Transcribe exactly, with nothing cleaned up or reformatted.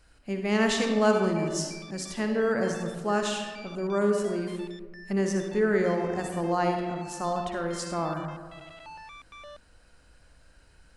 a vanishing loveliness, as tender as the flush of the rose leaf and as ethereal as the light of a solitary star.